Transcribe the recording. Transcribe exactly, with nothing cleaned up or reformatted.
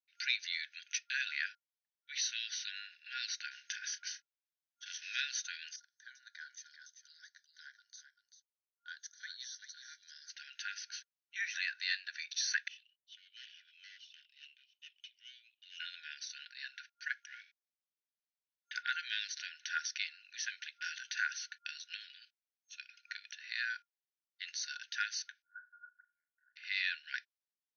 previewed much earlier, we saw some milestone tasks. So some milestones that appear on the Gantt chart as like diamond segments. Uh, it's quite useful to have milestone tasks, usually at the end of each section. So we might have a milestone at the end of chapter room, another milestone at the end of prep room. To add a milestone task in, we simply add a task as normal. So I can go to here, insert a task, here and right